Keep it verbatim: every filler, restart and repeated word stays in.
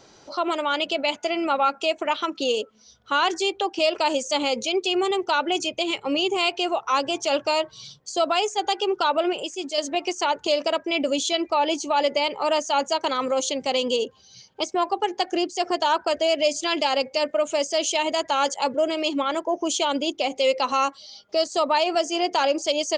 मौका मनवाने के बेहतरीन मौके फराहम किए। हार जीत तो खेल का हिस्सा है। जिन टीमों ने मुकाबले जीते हैं, उम्मीद है कि वो आगे चलकर सूबाई सतह के मुकाबलों में इसी जज्बे के साथ खेलकर अपने डिवीजन, कॉलेज, वालिदैन और असातिज़ा का नाम रोशन करेंगे। इस मौके पर तकरीब से खिताब करते हुए रीजनल डायरेक्टर प्रोफेसर शाहिदा ताज अब्रू ने मेहमानों को खुश आमदीद कहते हुए कहा कि सूबाई वज़ीर तालीम सैयद